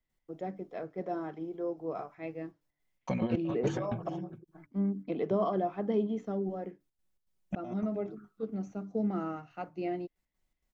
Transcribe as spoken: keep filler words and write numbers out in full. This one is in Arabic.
وجاكيت او كده عليه لوجو او حاجة. كنا الإضاءة مم. الإضاءة لو حد هيجي يصور، فمهم برضو انتوا تنسقوا مع حد يعني